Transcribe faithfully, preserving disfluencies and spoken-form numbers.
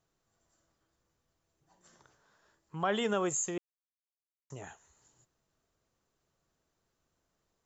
малиновый свет песня